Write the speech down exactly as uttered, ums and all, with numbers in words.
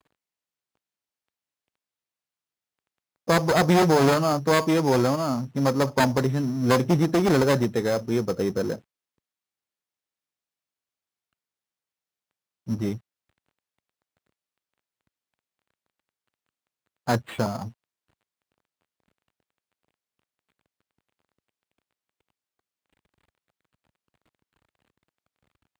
तो अब अब ये बोल रहे हो ना, तो आप ये बोल रहे हो ना कि मतलब कंपटीशन लड़की जीतेगी लड़का जीतेगा, आप ये बताइए पहले। जी। अच्छा।